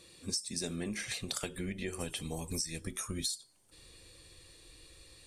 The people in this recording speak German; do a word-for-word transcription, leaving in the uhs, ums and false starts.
ist dieser menschlichen Tragödie heute Morgen sehr begrüßt.